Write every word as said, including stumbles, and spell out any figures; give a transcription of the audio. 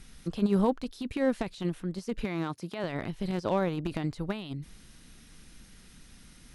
Can you hope to keep your affection from disappearing altogether if it has already begun to wane?